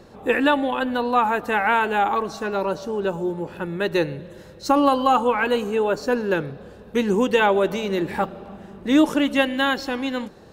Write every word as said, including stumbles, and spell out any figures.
اعلموا أن الله تعالى أرسل رسوله محمدًا صلى الله عليه وسلم بالهدى ودين الحق ليخرج الناس من